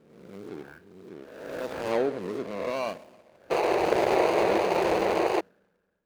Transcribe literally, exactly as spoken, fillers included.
เขาผมรู้สึกว่า